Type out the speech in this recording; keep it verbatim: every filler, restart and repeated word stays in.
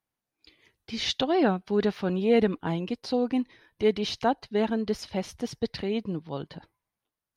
Die Steuer wurde von jedem eingezogen, der die Stadt während des Festes betreten wollte.